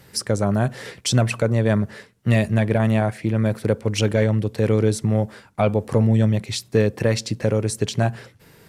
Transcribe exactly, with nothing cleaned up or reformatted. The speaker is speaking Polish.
wskazane, czy na przykład, nie wiem, nagrania, filmy, które podżegają do terroryzmu albo promują jakieś te treści terrorystyczne.